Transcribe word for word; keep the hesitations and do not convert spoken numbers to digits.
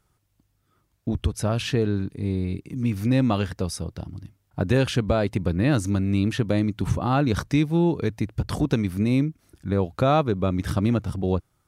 הוא תוצאה של אה, מבנה מערכת ההסעות ההמונים. הדרך שבה היא תיבנה, הזמנים שבהם היא תופעל, יכתיבו את התפתחות המבנים לאורכה ובמתחמים התחבורתיים.